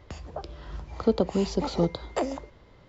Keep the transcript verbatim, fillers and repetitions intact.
кто такой сексот